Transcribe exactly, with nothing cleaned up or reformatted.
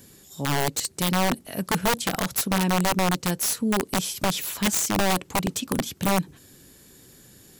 denn äh, gehört ja auch zu meinem Leben mit dazu. Ich mich fasziniert Politik und ich bin